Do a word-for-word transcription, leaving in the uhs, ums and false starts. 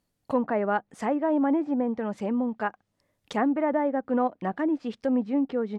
今回は災害マネジメントの専門家、キャンベラ大学の中西瞳准教授